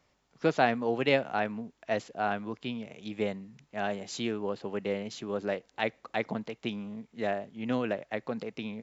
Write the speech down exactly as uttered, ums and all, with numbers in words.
because I'm over there I'm as I'm working at event uh she was over there she was like eye eye contacting ya you know like eye contacting